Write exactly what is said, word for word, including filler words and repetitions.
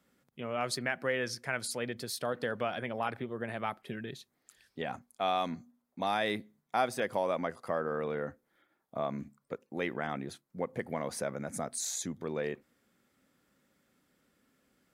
you know, obviously Matt Breida is kind of slated to start there, but I think a lot of people are going to have opportunities. Yeah. Um, my, obviously I called out Michael Carter earlier, um, but late round, he was what pick one oh seven. That's not super late.